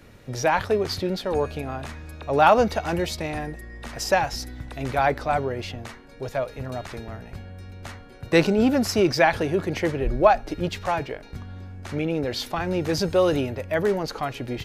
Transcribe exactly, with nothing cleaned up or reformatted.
exactly what students are working on, allow them to understand, assess, and guide collaboration without interrupting learning. They can even see exactly who contributed what to each project, meaning there's finally visibility into everyone's contribution